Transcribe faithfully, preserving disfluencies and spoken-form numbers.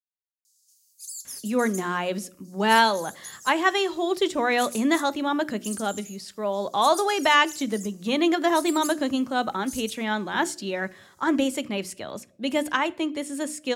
Your knives. Well, I have a whole tutorial in the Healthy Mama Cooking Club. If you scroll all the way back to the beginning of the Healthy Mama Cooking Club on Patreon last year on basic knife skills, because I think this is a skill